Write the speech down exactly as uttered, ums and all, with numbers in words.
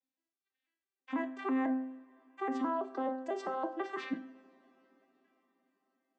ถ้าชอบก็จะชอบนะคะ